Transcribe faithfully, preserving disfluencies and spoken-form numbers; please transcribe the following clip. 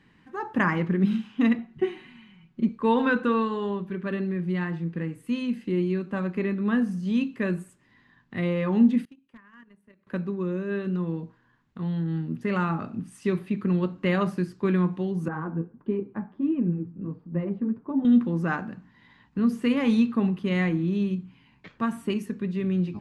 Na praia para mim. E como eu tô preparando minha viagem para Recife, aí eu tava querendo umas dicas, é, onde ficar nessa época do ano, um, sei lá, se eu fico num hotel, se eu escolho uma pousada, porque aqui no, no Sudeste é muito comum pousada. Não sei aí como que é aí. Passeio você podia me indicar?